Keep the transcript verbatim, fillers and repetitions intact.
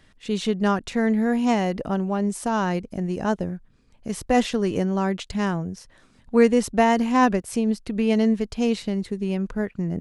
She should not turn her head on one side and the other, especially in large towns, where this bad habit seems to be an invitation to the impertinent.